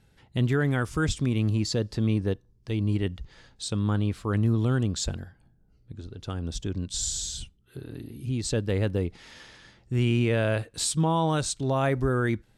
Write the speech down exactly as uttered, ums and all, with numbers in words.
And during our first meeting, he said to me that they needed some money for a new learning center, because at the time the students, uh, he said they had the, the uh, smallest library